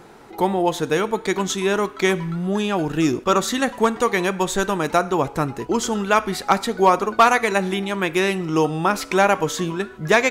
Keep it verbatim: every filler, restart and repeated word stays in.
como boceteo porque considero que es muy aburrido, pero sí les cuento que en el boceto me tardo bastante. Uso un lápiz hache cuatro para que las líneas me queden lo más claras posible, ya que